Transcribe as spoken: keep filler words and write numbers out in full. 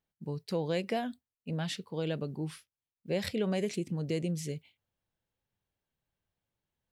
באותו רגע עם מה שקורה לה בגוף, ואיך היא לומדת להתמודד עם זה.